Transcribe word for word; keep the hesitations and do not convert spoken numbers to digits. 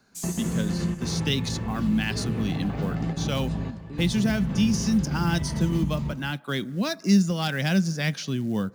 because the stakes are massively important. So Pacers have decent odds to move up, but not great. What is the lottery? How does this actually work?